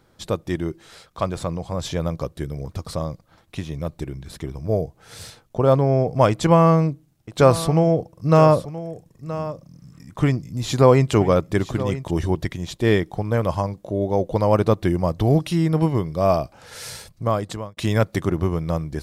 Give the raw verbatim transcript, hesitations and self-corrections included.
慕っている患者さんのお話やなんかっていうのもたくさん記事になってるんですけれども、これあの、まあ、一番じゃあそのなクリ西澤院長がやっているクリニックを標的にしてこんなような犯行が行われたという、まあ、動機の部分が、まあ、一番気になってくる部分なんで